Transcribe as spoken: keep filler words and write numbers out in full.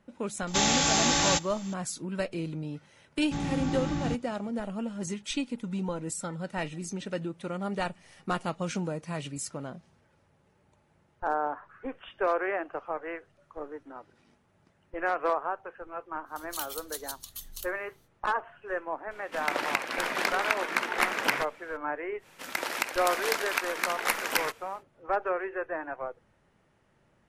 پرسم به عنوان آگاه، مسئول و علمی، بهترین دارو برای درمان در حال حاضر چیه که تو بیمارستان ها تجویز میشه و دکتران هم در مطب هاشون باید تجویز کنن؟ هیچ داروی انتخابی کووید نبود. اینا راحت به خدمت من همه مردم بگم. ببینید اصل مهم درمان رسیدن اکسیژن کافی به مریض، داروی ضد احساس پروتون و داروی ضد انعقاد.